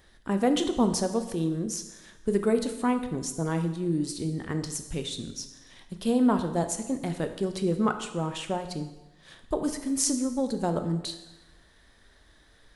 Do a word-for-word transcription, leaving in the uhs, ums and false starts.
I ventured upon several themes with a greater frankness than I had used in Anticipations, and came out of that second effort guilty of much rash writing, but with considerable development.